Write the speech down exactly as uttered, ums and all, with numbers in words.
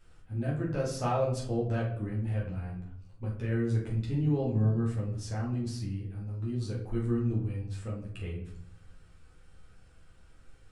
And never does silence hold that grim headland, but there is a continual murmur from the sounding sea and the leaves that quiver in the winds from the cave.